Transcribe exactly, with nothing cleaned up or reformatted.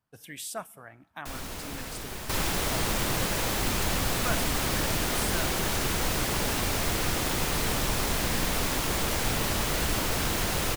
So through suffering, our demons do it. First,